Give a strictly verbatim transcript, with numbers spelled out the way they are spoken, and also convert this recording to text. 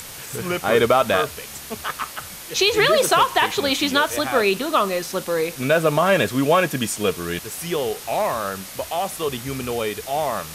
Slippery. I ain't about that. Perfect. She's really soft, actually. She's not slippery. Dugong is slippery. And that's a minus. We want it to be slippery. The seal arms, but also the humanoid arms.